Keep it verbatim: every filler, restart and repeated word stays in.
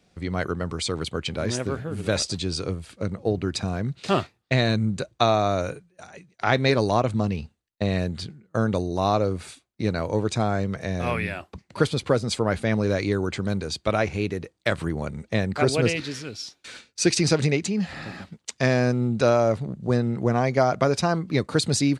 You might remember Service Merchandise, Never the heard of vestiges that. Of an older time. Huh. And uh, I, I made a lot of money and earned a lot of, you know, overtime. And oh, yeah. Christmas presents for my family that year were tremendous, but I hated everyone. And Christmas. At what age is this? sixteen, seventeen, eighteen. Okay. And uh, when when I got, by the time, you know, Christmas Eve,